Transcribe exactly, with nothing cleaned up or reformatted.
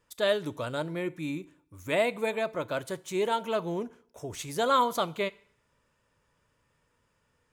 Style दुकानांत मेळपी वेगवेगळ्या प्रकारच्या चेरांक लागून खोशी जालां हांव सामकें.